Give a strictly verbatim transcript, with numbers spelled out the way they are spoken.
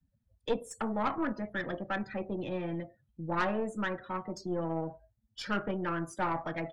it's a lot more different. Like if I'm typing in, why is my cockatiel chirping nonstop? Like I